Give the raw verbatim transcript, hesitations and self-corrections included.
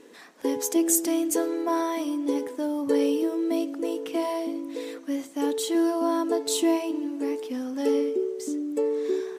Lipstick stains on my neck, the way you make me care. Without you I'm a train wreck, your lips